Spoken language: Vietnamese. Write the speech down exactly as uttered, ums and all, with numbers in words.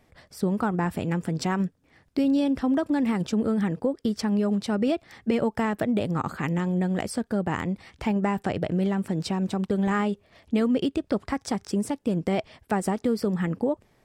xuống còn ba phẩy năm phần trăm. Tuy nhiên, Thống đốc Ngân hàng Trung ương Hàn Quốc Lee Chang-yong cho biết bê o ca vẫn để ngỏ khả năng nâng lãi suất cơ bản thành ba phẩy bảy mươi lăm phần trăm trong tương lai nếu Mỹ tiếp tục thắt chặt chính sách tiền tệ và giá tiêu dùng Hàn Quốc.